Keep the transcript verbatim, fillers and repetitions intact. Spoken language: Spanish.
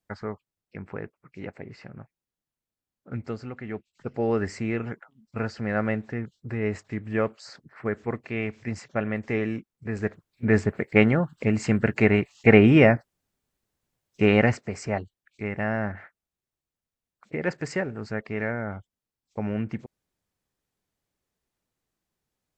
caso quién fue, porque ya falleció, ¿no? Entonces lo que yo te puedo decir resumidamente de Steve Jobs fue porque principalmente él desde, desde pequeño, él siempre cre- creía que era especial, que era, que era especial, o sea, que era como un tipo